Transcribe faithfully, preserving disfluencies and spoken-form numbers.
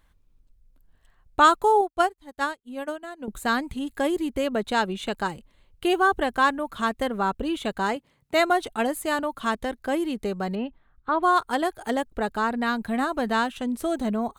પાકો ઉપર થતા ઈયળોના નુકસાનથી કઈ રીતે બચાવી શકાય, કેવા પ્રકારનું ખાતર વાપરી શકાય તેમજ અળસિયાનું ખાતર કઈ રીતે બને આવા અલગ અલગ પ્રકારના ઘણા બધા સંશોધનો